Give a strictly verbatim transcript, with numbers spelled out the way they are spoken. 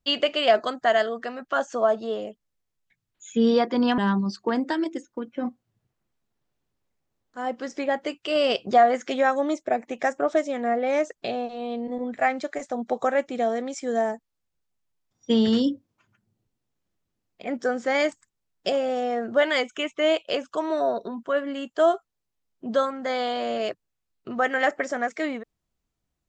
Y te quería contar algo que me pasó ayer. Sí, ya teníamos. Cuéntame, te escucho. Ay, pues fíjate que ya ves que yo hago mis prácticas profesionales en un rancho que está un poco retirado de mi ciudad. Sí, Entonces, eh, bueno, es que este es como un pueblito donde, bueno, las personas que viven